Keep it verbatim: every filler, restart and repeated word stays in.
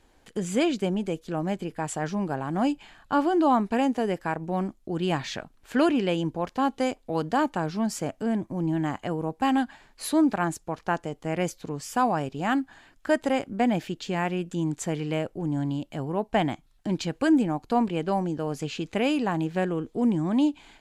zeci de mii de kilometri ca să ajungă la noi, având o amprentă de carbon uriașă. Florile importate, odată ajunse în Uniunea Europeană, sunt transportate terestru sau aerian către beneficiarii din țările Uniunii Europene. Începând din octombrie două mii douăzeci și trei, la nivelul Uniunii,